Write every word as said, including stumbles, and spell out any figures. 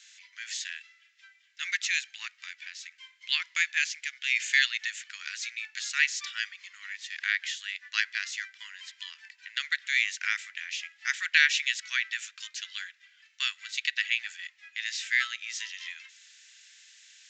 Moveset. Number two is block bypassing. Block bypassing can be fairly difficult as you need precise timing in order to actually bypass your opponent's block. And number three is Afro dashing. Afro dashing is quite difficult to learn, but once you get the hang of it, it is fairly easy to do.